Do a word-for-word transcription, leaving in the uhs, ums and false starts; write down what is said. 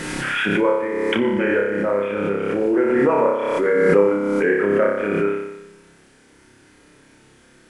w sytuacji trudnej, jakiej znalazł się zespół, rezygnować w kontakcie z zespołem.